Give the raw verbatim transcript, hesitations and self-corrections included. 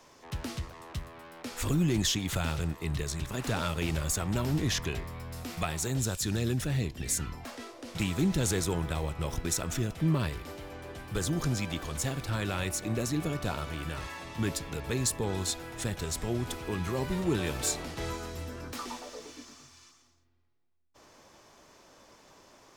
Frühlingsskifahren in der Silvretta Arena Samnaun-Ischgl bei sensationellen Verhältnissen. Die Wintersaison dauert noch bis am vierten Mai. Besuchen Sie die Konzert-Highlights in der Silvretta Arena mit The Baseballs, Fettes Brot und Robbie Williams.